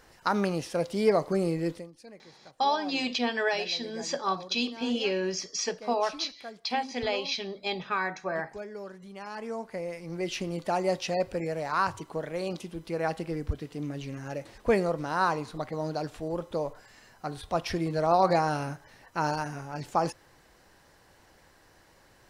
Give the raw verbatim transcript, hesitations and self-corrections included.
amministrativa, quindi di detenzione che sta fuori. All new generations of G P Us support tessellation in hardware. Quello ordinario che invece in Italia c'è per i reati correnti, tutti i reati che vi potete immaginare, quelli normali, insomma, che vanno dal furto allo spaccio di droga a, al falso.